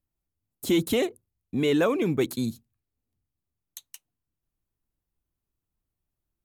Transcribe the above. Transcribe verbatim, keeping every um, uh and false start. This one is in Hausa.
Keke mai launin baƙi.